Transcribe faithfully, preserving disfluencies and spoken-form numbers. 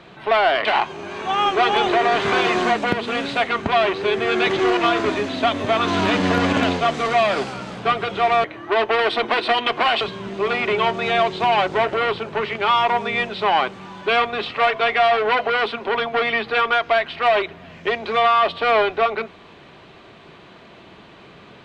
Flag. Duncan Talos leads Rob Wilson in second place. They're near next door neighbours in Sutton Valence and headquarters just up the road. Duncan Talos, Rob Wilson puts on the pressure, leading on the outside. Rob Wilson pushing hard on the inside. Down this straight they go. Rob Wilson pulling wheelies down that back straight into the last turn. Duncan